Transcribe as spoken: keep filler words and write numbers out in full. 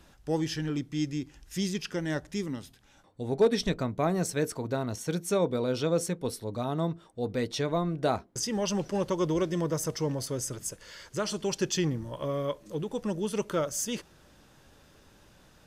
povišeni lipidi, fizička neaktivnost. Ovogodišnja kampanja Svetskog dana srca obeležava se pod sloganom Obećavam da. Svi možemo puno toga da uradimo da sačuvamo svoje srce. Zašto to što činimo? Od ukupnog uzroka svih